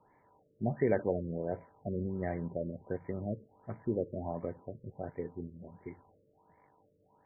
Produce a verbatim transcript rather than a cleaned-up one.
Ma félek valami olyat, ami mindnyájunkkkal megtörténhet, azt szívesen hallgatja, és átérzi mindenki.